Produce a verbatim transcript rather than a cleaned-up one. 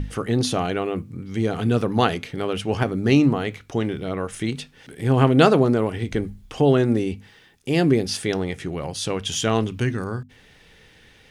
for inside on a via another mic. In other words, we'll have a main mic pointed at our feet. He'll have another one that he can pull in the ambience feeling, if you will, so it just sounds bigger.